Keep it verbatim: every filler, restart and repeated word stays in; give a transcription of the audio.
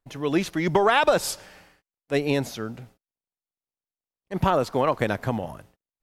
to release for you Barabbas, they answered. And Pilate's going, okay, now come on.